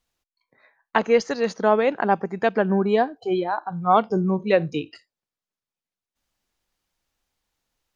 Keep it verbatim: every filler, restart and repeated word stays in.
Aquestes es troben a la petita planúria que hi ha al nord del nucli antic.